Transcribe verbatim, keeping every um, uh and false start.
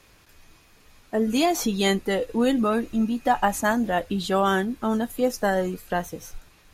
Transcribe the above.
Al día siguiente, Wilbur invita a Sandra y Joan a una fiesta de disfraces.